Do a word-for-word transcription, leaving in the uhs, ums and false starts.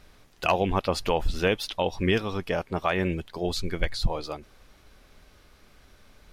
Darum hat das Dorf selbst auch mehrere Gärtnereien mit großen Gewächshäusern.